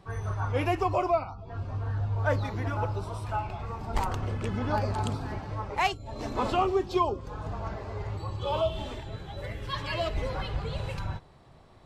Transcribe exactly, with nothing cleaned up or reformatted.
এইটাই তো করবা। এই তুই ভিডিও করতেছিস, এই ভিডিও করতেছিস। এই what's wrong with you? চলো তুমি, চলো তুমি।